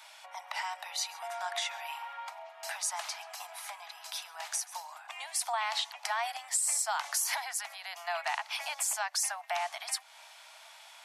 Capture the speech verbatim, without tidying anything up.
and pampers you with luxury. Presenting Infiniti Q X four. Newsflash, dieting sucks. As if you didn't know that. It sucks so bad that it's